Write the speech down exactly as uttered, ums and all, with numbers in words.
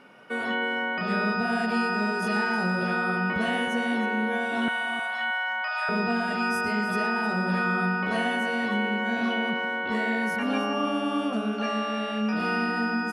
Nobody goes out on Pleasant Row. Nobody stands out on Pleasant Row. There's more than this.